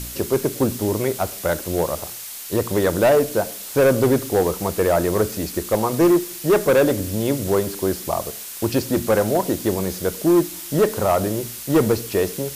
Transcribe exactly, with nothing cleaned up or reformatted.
Чепити культурний аспект ворога. Як виявляється, серед довідкових матеріалів російських командирів є перелік днів воїнської слави. У числі перемог, які вони святкують, є крадені, є безчесні